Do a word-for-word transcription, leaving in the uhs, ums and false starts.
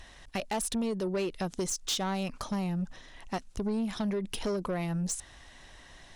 I estimated the weight of this giant clam at three hundred kilograms.